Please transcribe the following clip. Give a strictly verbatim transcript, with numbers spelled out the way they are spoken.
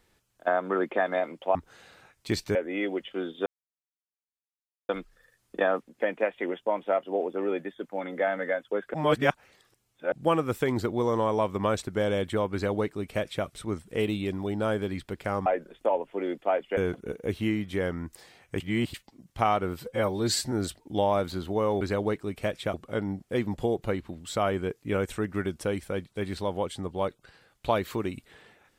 um, really came out and played just uh, the year, which was um, you know, fantastic response after what was a really disappointing game against West Coast. Yeah. So. One of the things that Will and I love the most about our job is our weekly catch-ups with Eddie, and we know that he's become the style of footy we play a, a huge, um, a huge part of our listeners' lives as well as our weekly catch-up. And even Port people say that, you know, through gritted teeth, they they just love watching the bloke play footy.